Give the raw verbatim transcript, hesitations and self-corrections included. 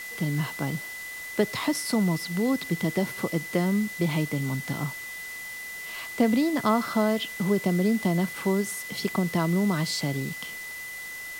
المهبل بتحسوا مزبوط بتدفق الدم بهيدي المنطقة. تمرين آخر هو تمرين تنفس فيكن تعملوه مع الشريك.